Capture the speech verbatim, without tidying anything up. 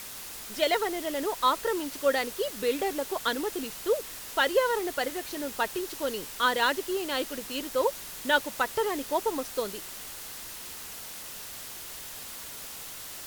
జలవనరులను ఆక్రమించుకోవడానికి బిల్డర్లకు అనుమతులిస్తూ పర్యావరణ పరిరక్షణను పట్టించుకోని ఆ రాజకీయ నాయకుడి తీరుతో నాకు పట్టరాని కోపమొస్తోంది.